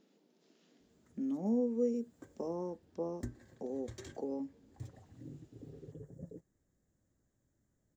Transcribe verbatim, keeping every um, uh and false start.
Новый папа окко.